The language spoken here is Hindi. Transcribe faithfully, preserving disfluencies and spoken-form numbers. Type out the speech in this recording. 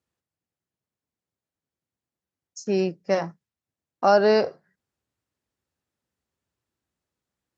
ठीक है और